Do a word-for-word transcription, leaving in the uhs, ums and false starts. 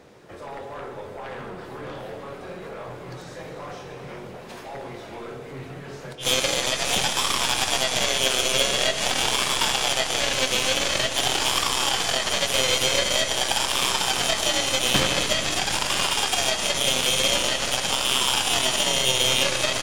It's all part of a fire drill, but then, you know, it's the same question you always would. You just say,